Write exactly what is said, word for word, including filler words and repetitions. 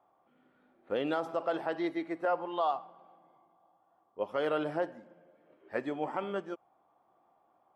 فإن أصدق الحديث كتاب الله، وخير الهدي هدي محمد